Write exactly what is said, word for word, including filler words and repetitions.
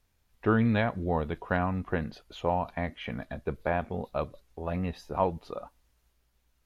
During that war the Crown Prince saw action at the Battle of Langensalza.